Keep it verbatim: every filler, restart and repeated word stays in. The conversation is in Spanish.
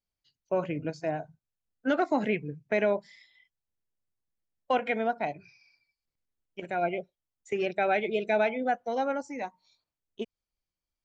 Fue horrible, o sea, no que fue horrible, pero porque me iba a caer. Y el caballo, sí, el caballo, y el caballo iba a toda velocidad.